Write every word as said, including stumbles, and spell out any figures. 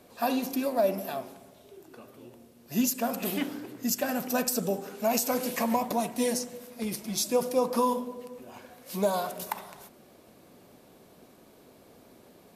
How you feel right now? Comfortable. He's comfortable. He's kind of flexible. When I start to come up like this, you, you still feel cool? Nah. Nah.